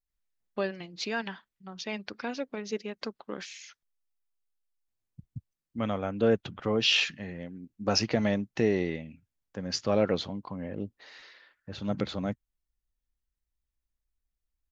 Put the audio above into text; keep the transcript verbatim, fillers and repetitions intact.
Pues menciona, no sé, en tu caso, ¿cuál sería tu crush? Bueno, hablando de tu crush, eh, básicamente tenés toda la razón con él. Es una persona